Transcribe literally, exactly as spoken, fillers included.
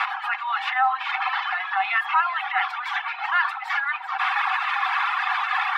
I know a shell, and uh, yeah, it's kind of like that Twister. Not Twister.